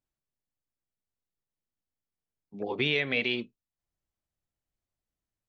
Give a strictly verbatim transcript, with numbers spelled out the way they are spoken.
वो भी है मेरी।